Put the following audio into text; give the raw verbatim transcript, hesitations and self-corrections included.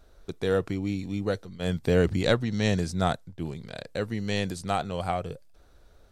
with therapy. We we recommend therapy. Every man is not doing that. Every man does not know how to